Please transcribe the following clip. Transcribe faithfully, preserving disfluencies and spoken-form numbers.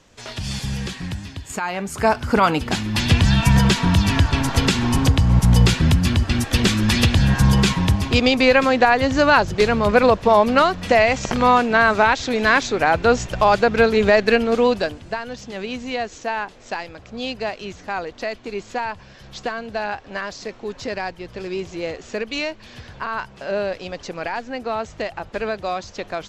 Sajamska hronika. I mi biramo i dalje za vas, biramo vrlo pomno, te smo na vašu i našu radost odabrali Vedranu Rudan. Današnja vizija sa sajma knjiga iz hale četiri sa štanda naše kuće Radio Televizije Srbije, a e, imat ćemo razne goste, a prva gošća, kao što